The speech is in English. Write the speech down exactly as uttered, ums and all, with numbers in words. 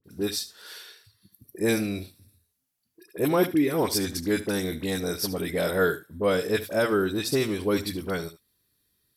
This, and it might be, I don't say it's a good thing, again, that somebody got hurt. But if ever, this team is way too dependent.